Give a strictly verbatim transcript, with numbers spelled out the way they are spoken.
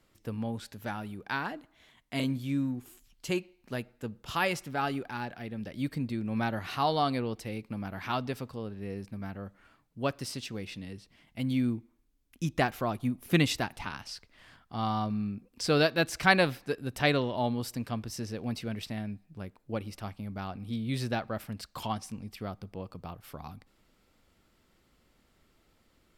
the most value add, and you f- take like the highest value add item that you can do, no matter how long it will take, no matter how difficult it is, no matter what the situation is, and you eat that frog, you finish that task. Um, so that that's kind of the, the title almost encompasses it once you understand like what he's talking about. And he uses that reference constantly throughout the book about a frog.